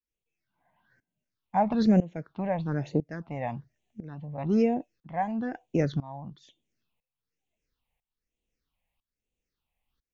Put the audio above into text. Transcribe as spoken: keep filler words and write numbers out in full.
Altres manufactures de la ciutat eren l'adoberia, randa i els maons.